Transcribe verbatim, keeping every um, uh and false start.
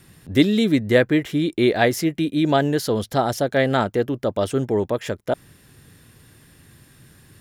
दिल्ली विद्यापीठ ही ए.आय.सी.टी.ई मान्य संस्था आसा काय ना तें तूं तपासून पळोवपाक शकता?